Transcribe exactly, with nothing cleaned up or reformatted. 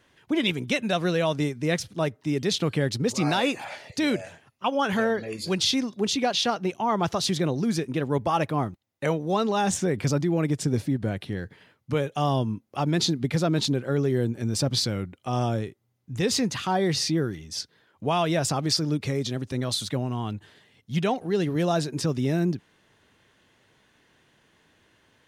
We didn't even get into really all the the ex, like the additional characters. Misty right. Knight, dude. Yeah. I want her when she when she got shot in the arm. I thought she was going to lose it and get a robotic arm. And one last thing, because I do want to get to the feedback here, but um, I mentioned because I mentioned it earlier in, in this episode. Uh, this entire series, while yes, obviously Luke Cage and everything else was going on, you don't really realize it until the end.